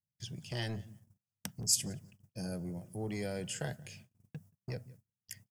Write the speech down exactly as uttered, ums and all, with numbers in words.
because we can. Instrument, uh, we want audio track. Yep.